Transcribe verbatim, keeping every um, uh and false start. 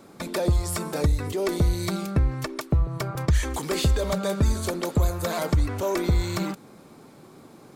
Nikaisi nda enjoy. Kumbe shida matatizo ndo kwanza havipoi.